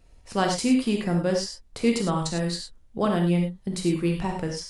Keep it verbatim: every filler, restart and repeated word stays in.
Slice two cucumbers, two tomatoes, one onion and two green peppers.